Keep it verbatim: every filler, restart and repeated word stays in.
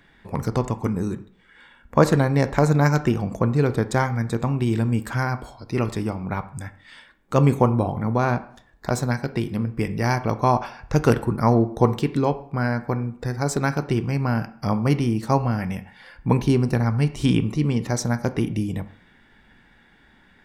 ผลกระทบต่อคนอื่นเพราะฉะนั้นเนี่ยทัศนคติของคนที่เราจะจ้างนั้นจะต้องดีและมีค่าพอที่เราจะยอมรับนะก็มีคนบอกนะว่าทัศนคติเนี่ยมันเปลี่ยนยากแล้วก็ถ้าเกิดคุณเอาคนคิดลบมาคนทัศนคติไม่มาเอ่อไม่ดีเข้ามาเนี่ยบางทีมันจะทำให้ทีมที่มีทัศนคติดีเนี่ย